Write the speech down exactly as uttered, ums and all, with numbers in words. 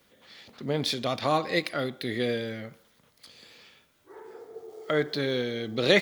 Tenminste, dat haal ik uit de, uit de berichten.